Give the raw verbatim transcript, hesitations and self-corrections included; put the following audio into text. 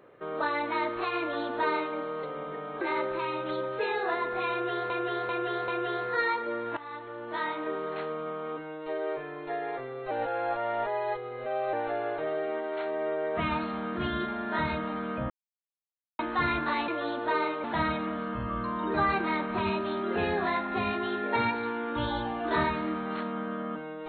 One a penny bun, a penny, two a penny, penny, penny, penny, hot cross bun. Fresh wheat bun, buy my penny bun bun. One a penny, two a penny, fresh wheat bun.